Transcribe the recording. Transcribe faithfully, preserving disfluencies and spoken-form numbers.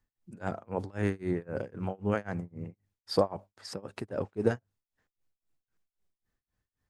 لأ والله الموضوع يعني صعب، سواء كده أو كده.